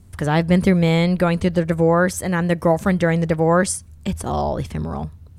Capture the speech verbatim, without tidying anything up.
because I've been through men going through the divorce and I'm the girlfriend during the divorce. It's all ephemeral.